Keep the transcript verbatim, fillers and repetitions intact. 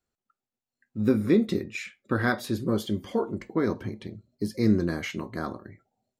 The vintage, perhaps his most important oil painting, is in the National Gallery.